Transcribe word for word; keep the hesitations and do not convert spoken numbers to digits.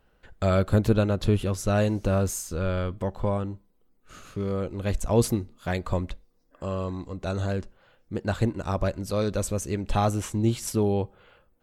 Äh, könnte dann natürlich auch sein, dass äh, Bockhorn für einen Rechtsaußen reinkommt ähm, und dann halt mit nach hinten arbeiten soll. Das, was eben Tarsis nicht so